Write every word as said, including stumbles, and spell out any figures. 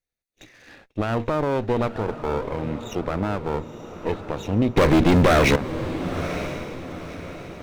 La altaro de la korto en suda navo estas unika vidindaĵo.